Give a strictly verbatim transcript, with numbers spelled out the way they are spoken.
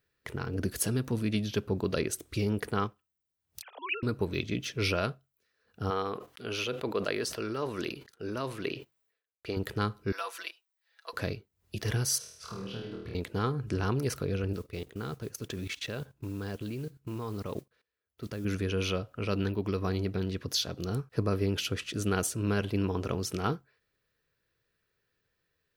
Gdy chcemy powiedzieć, że pogoda jest piękna, możemy powiedzieć, że, że pogoda jest lovely, lovely, piękna, lovely. Ok, i teraz skojarzenie do piękna, dla mnie skojarzenie do piękna to jest oczywiście Marilyn Monroe. Tutaj już wierzę, że żadne googlowanie nie będzie potrzebne. Chyba większość z nas Marilyn Monroe zna.